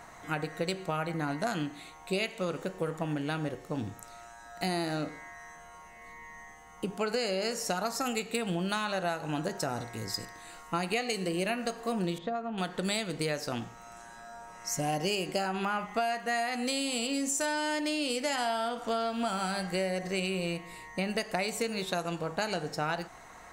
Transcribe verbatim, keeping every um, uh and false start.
அடிக்கடி பாடினால்தான் கேட்பவருக்கு குழப்பம் இல்லாமல் இருக்கும். இப்பொழுது சரசங்கிக்கு முன்னால ராகம் வந்து சாருகேசி. ஆகையால் இந்த இரண்டுக்கும் நிஷாதம் மட்டுமே வித்தியாசம். சரி கம பத நீ சனிதாபமகரே என்ற கைசேர் நிஷாதம் போட்டால் அது சாரு